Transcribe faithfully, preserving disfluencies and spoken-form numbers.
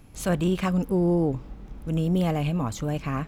สวัสดีค่ะคุณอูวันนี้มีอะไรให้หมอช่วยคะ